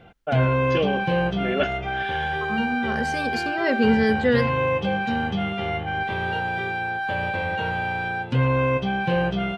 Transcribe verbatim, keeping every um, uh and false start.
呃，就没了。哦，是是因为平时就是。